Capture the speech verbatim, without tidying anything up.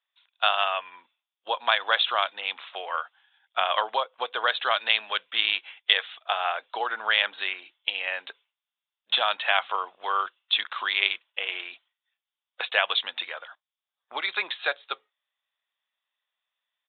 um, what my restaurant name for, uh, or what, what the restaurant name would be if uh, Gordon Ramsay and Jon Taffer were to create a establishment together. What do you think sets the